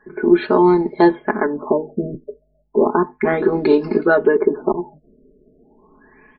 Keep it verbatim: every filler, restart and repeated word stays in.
Zuschauern erste Anzeichen der Abneigung gegenüber Böttcher.